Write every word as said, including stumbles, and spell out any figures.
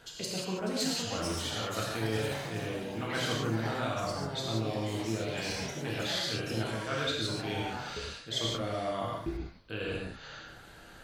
estos compromisos? Bueno, pues la verdad que eh, no me sorprende nada estando hoy día de, de las elecciones generales, creo que es otra... Eh,